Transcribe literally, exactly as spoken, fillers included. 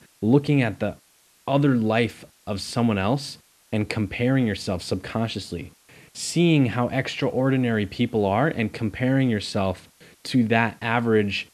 looking at the other life of someone else and comparing yourself subconsciously, seeing how extraordinary people are and comparing yourself to that average